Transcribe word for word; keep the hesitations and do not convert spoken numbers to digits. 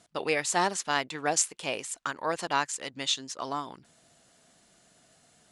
but we are satisfied to rest the case on orthodox admissions alone.